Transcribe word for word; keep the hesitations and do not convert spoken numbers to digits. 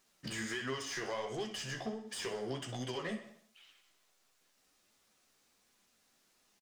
Du vélo sur route, du coup? Sur route goudronnée?